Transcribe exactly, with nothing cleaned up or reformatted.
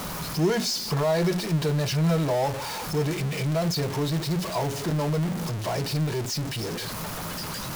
Wolff's Private International Law wurde in England sehr positiv aufgenommen und weithin rezipiert.